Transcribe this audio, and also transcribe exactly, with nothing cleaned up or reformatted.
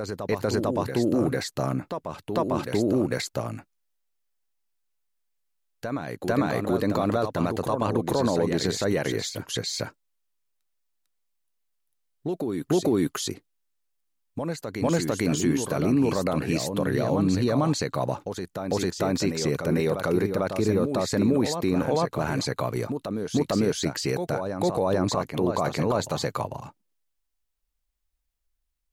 se tapahtuu, että se tapahtuu uudestaan. uudestaan. Tapahtuu, tapahtuu uudestaan. uudestaan. Tämä ei kuitenkaan, Tämä ei kuitenkaan välttämättä tapahdu kronologisessa järjestyksessä. Luku yksi. Luku yksi. Monestakin, Monestakin syystä, syystä Linnunradan historia on hieman sekava, osittain, osittain siksi, että ne, jotka yrittävät kirjoittaa sen muistiin, ovat vähän sekavia, mutta myös siksi, mutta myös siksi että koko ajan sattuu kaikenlaista sekavaa.